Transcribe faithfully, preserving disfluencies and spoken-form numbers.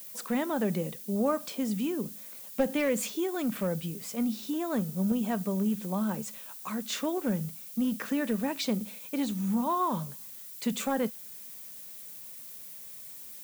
his grandmother did, warped his view. But there is healing for abuse and healing when we have believed lies. Our children need clear direction. It is wrong to try to